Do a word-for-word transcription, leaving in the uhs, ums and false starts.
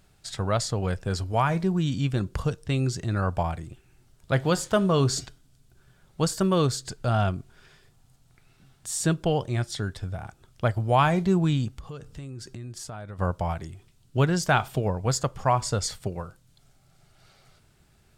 to wrestle with is, why do we even put things in our body? Like, what's the most, what's the most um, simple answer to that? Like, why do we put things inside of our body? What is that for? What's the process for?